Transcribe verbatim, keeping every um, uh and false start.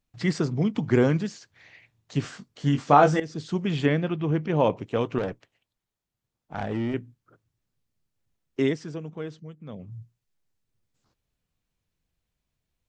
artistas muito grandes que, que fazem esse subgênero do hip hop, que é o trap. Aí, esses eu não conheço muito, não.